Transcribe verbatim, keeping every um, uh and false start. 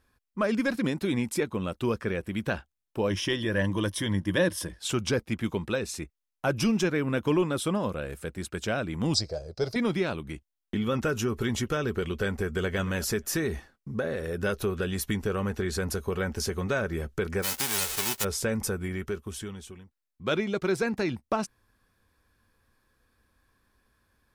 Ma il divertimento inizia con la tua creatività. Puoi scegliere angolazioni diverse, soggetti più complessi, aggiungere una colonna sonora, effetti speciali, musica e perfino dialoghi. Il vantaggio principale per l'utente della gamma S C, beh, è dato dagli spinterometri senza corrente secondaria per garantire l'assoluta assenza di ripercussioni sull'impianto. Barilla presenta il Pass